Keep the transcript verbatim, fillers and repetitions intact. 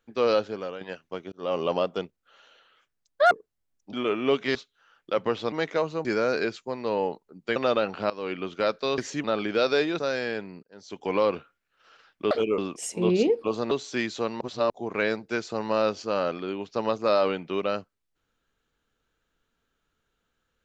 Entonces hacia la araña para que la, la maten. Lo, lo que es, la persona me causa ansiedad es cuando tengo naranjado y los gatos, la personalidad de ellos está en, en su color. Los, los, los, Sí. los ananos sí son más uh, ocurrentes, son más, uh, les gusta más la aventura.